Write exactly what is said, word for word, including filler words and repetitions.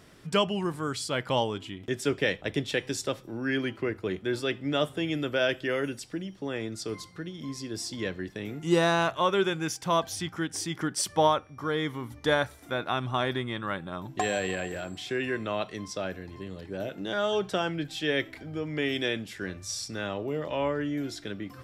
Double reverse psychology. It's okay. I can check this stuff really quickly. There's like nothing in the backyard. It's pretty plain, so it's pretty easy to see everything. Yeah, other than this top secret, secret spot grave of death that I'm hiding in right now. Yeah, yeah, yeah. I'm sure you're not inside or anything like that. Now, time to check the main entrance. Now, where are you? It's gonna be